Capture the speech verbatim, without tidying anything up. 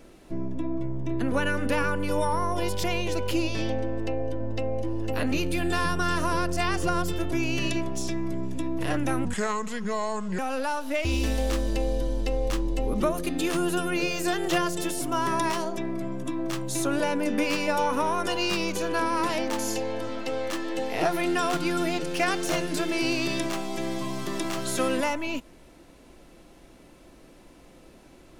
And when I'm down, you always change the key. I need you now, my heart has lost the beat. And I'm counting on your love, hey. We both could use a reason just to smile. So let me be your harmony tonight. Every note you hit cuts into me. So let me